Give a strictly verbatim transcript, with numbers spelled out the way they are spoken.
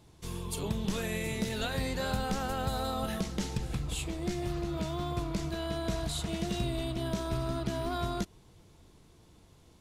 总会来到寻梦的喜鸟的